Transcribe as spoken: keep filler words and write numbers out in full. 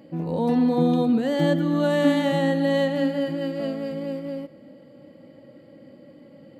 Cómo me duele.